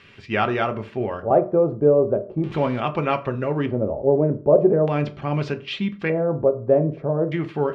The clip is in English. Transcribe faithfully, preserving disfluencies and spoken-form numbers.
yada yada before. Like those bills that keep going up and up for no reason at all. Or when budget airlines promise a cheap fare but then charge you for